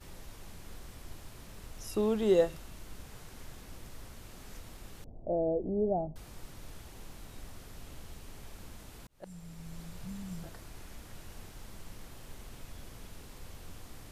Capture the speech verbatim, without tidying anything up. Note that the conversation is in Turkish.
Suriye, ee, İran,